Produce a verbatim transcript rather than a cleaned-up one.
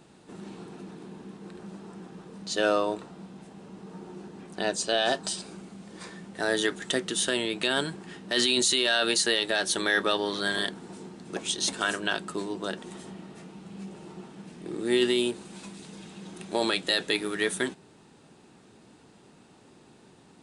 So that's that. Now there's your protective side of your gun. As you can see, obviously I got some air bubbles in it, which is kind of not cool, but it really won't make that big of a difference.